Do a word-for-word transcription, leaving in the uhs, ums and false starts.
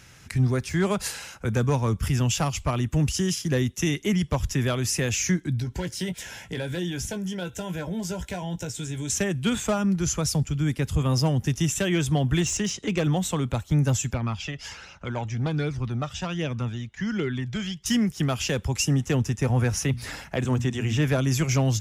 Une voiture, d'abord prise en charge par les pompiers, il a été héliporté vers le C H U de Poitiers. Et la veille samedi matin, vers onze heures quarante à Sauzé-Vaucet, deux femmes de soixante-deux et quatre-vingts ans ont été sérieusement blessées, également sur le parking d'un supermarché, lors d'une manœuvre de marche arrière d'un véhicule. Les deux victimes qui marchaient à proximité ont été renversées. Elles ont été dirigées vers les urgences.